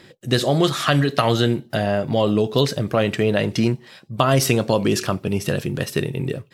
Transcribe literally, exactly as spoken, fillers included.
There's almost one hundred thousand uh, more locals employed in twenty nineteen by Singapore-based companies that have invested in India.